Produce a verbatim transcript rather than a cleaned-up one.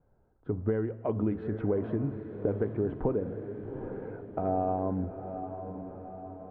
It's a very ugly situation that Victor is put in. Um,